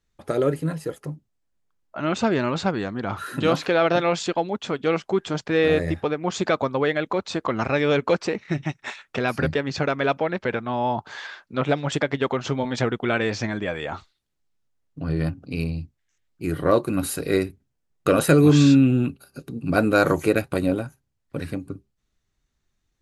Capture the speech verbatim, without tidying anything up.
Está la original, ¿cierto? Ah, no lo sabía, no lo sabía, mira. Yo es ¿No? que la verdad no lo sigo mucho, yo lo escucho Ah, este tipo ya. de música cuando voy en el coche, con la radio del coche, que la Sí. propia emisora me la pone, pero no, no es la música que yo consumo en mis auriculares en el día a día. Muy bien. Y, y rock, no sé. eh, ¿Conoce No, s- algún banda rockera española, por ejemplo?